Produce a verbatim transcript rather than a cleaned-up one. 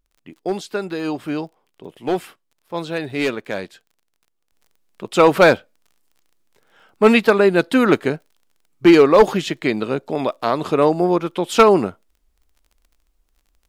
die ons ten deel viel tot lof van zijn heerlijkheid. Tot zover. Maar niet alleen natuurlijke, biologische kinderen konden aangenomen worden tot zonen.